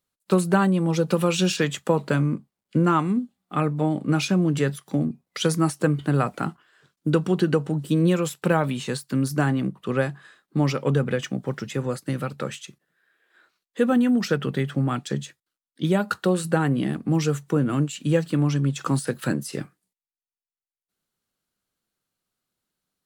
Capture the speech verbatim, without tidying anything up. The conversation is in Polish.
to zdanie może towarzyszyć potem nam albo naszemu dziecku przez następne lata, dopóty, dopóki nie rozprawi się z tym zdaniem, które może odebrać mu poczucie własnej wartości. Chyba nie muszę tutaj tłumaczyć, jak to zdanie może wpłynąć i jakie może mieć konsekwencje.